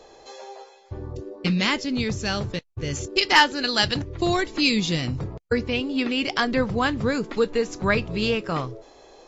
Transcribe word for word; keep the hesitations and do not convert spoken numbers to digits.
Imagine yourself in this two thousand eleven Ford Fusion. Everything you need under one roof with this great vehicle.